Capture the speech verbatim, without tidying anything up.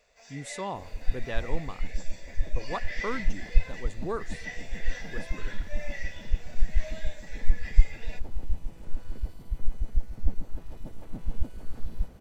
You saw the dead Omai, but what heard you that was worse? Whispered Anna.